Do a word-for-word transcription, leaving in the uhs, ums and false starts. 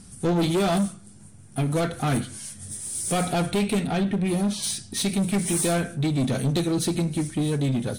Over here I've got I, but I've taken I to be a secant cube theta d theta, integral secant cube theta d theta.